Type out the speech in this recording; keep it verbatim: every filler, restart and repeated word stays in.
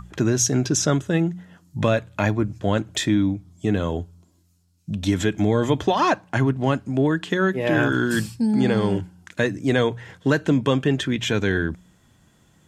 this into something, but I would want to, you know, give it more of a plot. I would want more character, yeah. you know, I, you know, let them bump into each other.